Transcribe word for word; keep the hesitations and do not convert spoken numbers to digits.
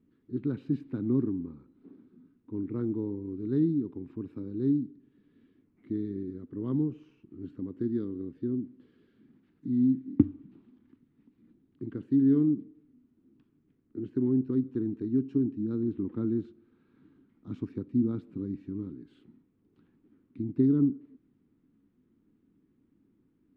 Es la sexta norma con rango de ley o con fuerza de ley que aprobamos en esta materia de ordenación, y en Castilla y León en este momento hay treinta y ocho entidades locales asociativas tradicionales que integran